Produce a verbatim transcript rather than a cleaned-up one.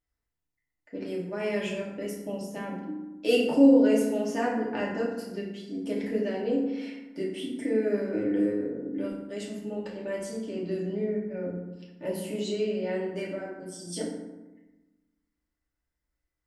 que les voyageurs responsables, éco-responsables adoptent depuis quelques années, depuis que le, le réchauffement climatique est devenu euh, un sujet et un débat quotidien.